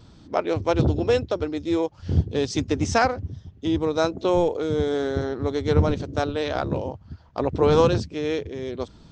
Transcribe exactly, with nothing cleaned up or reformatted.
varios, varios documentos, ha permitido eh, sintetizar y por lo tanto eh, lo que quiero manifestarle a los, a los proveedores que eh, los